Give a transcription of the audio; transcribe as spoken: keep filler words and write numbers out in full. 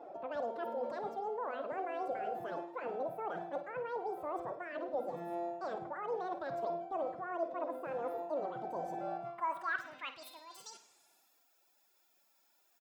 providing custom cabinetry and more online on-site from Minnesota, an online resource for log enthusiasts, and quality manufacturing, building quality portable sawmills in their reputation. Closed caption for a piece of